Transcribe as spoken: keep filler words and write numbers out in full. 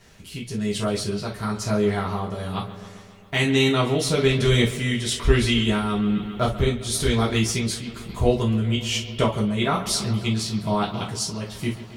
Kicked in these races. I can't tell you how hard they are. And then I've also been doing a few just cruisy, um, I've been just doing like these things, you can call them the Mitch Docker meetups, and you can just invite like a select few